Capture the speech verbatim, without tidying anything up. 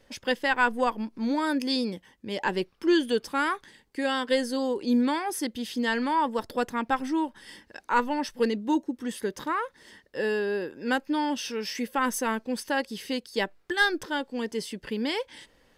Je préfère avoir moins de lignes, mais avec plus de trains, qu'un réseau immense et puis finalement avoir trois trains par jour. Avant, je prenais beaucoup plus le train. Euh, maintenant, je, je suis face à un constat qui fait qu'il y a plein de trains qui ont été supprimés.